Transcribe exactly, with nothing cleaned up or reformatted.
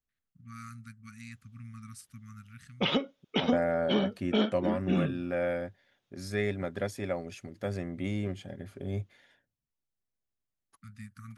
بقى عندك بقى ايه طابور المدرسة طبعا الرخم. ده اكيد طبعا. وال الزي المدرسي لو مش ملتزم بيه مش عارف ايه. دي